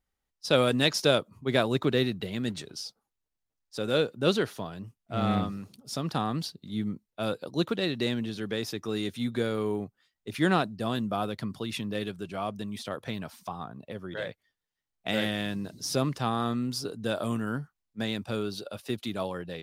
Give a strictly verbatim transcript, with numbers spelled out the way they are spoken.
So uh, next up, we got liquidated damages. So th- those are fun. Mm. Um, sometimes you uh, liquidated damages are basically if you go, if you're not done by the completion date of the job, then you start paying a fine every right. day. And right. sometimes the owner may impose a fifty dollars a day